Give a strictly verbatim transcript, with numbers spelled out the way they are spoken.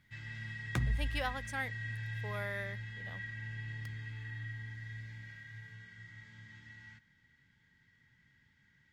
And thank you, Alex Arndt, for, you know,